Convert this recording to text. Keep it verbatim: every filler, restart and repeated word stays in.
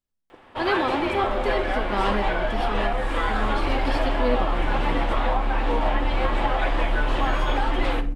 あ、でも、アメゾンプライムとかあれば、私は、あの、集約してくれれば。